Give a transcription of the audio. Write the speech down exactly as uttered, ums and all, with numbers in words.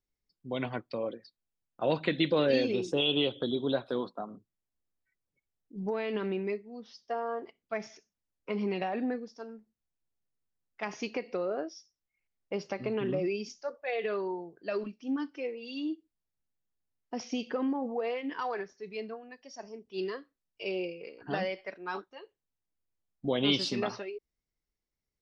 buenos actores. ¿A vos qué tipo de, de Sí, series, películas te gustan? bueno, a mí me gustan, pues en general me gustan casi que todas. Esta que no la he Ujú. visto, pero la última que vi, así como buena, ah, bueno, estoy viendo una que es argentina, eh, la Ajá. de Eternauta, no sé si la has Buenísima. oído.